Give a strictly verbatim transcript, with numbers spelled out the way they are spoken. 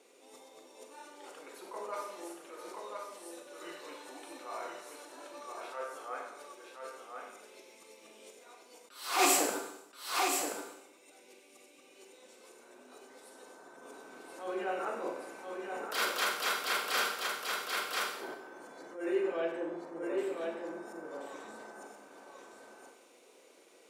Zukommen lassen, zukommen lassen, durch, durch guten rein, durch guten rein, scheißen rein, wir scheißen rein. Scheiße! Scheiße! Aber wieder ein anderes, aber wieder ein anderes. Überlege weiter, überlege weiter.